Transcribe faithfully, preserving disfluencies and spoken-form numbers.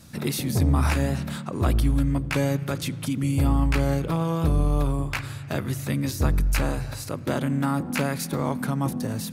Issues in my head, I like you in my bed, but you keep me on red. Oh, everything is like a test, I better not text or I'll come off desperate.